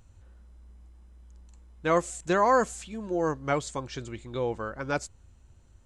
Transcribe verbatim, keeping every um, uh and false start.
Now, if there are a few more mouse functions we can go over, and that's